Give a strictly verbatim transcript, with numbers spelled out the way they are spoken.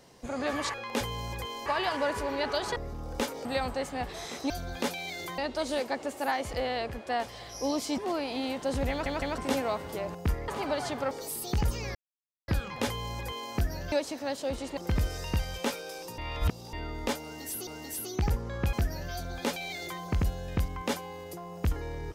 Проблемы в школе, он борется, у меня тоже проблемы, то есть я тоже как-то стараюсь э, как-то улучшить и в то же время, время тренировки. Небольшие проблемы. Я очень хорошо учусь.